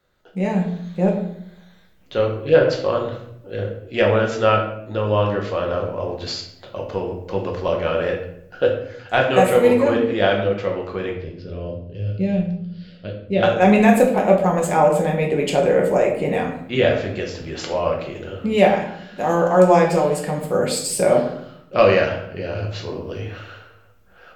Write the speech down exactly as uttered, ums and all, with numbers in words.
Yeah. Yep. So yeah, it's fun. Yeah, yeah. When it's not no longer fun, I'll, I'll just I'll pull pull the plug on it. I have no That's the way trouble to quit. go. Yeah, I have no trouble quitting things at all. Yeah, Yeah. I, Yeah. I, I mean, that's a, a promise Alex and I made to each other of like, you know, yeah. If it gets to be a slog, you know. yeah, our, our lives always come first. So, Oh yeah, yeah, absolutely.